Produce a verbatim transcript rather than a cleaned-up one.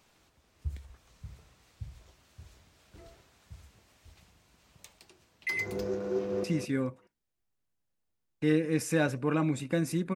ejercicio que eh, se hace por la música en sí,